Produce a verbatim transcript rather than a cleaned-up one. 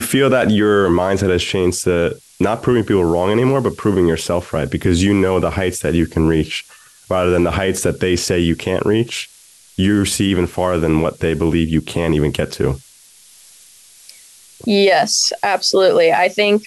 feel that your mindset has changed to not proving people wrong anymore, but proving yourself right, because you know the heights that you can reach rather than the heights that they say you can't reach. You see even farther than what they believe you can even get to. Yes, absolutely. I think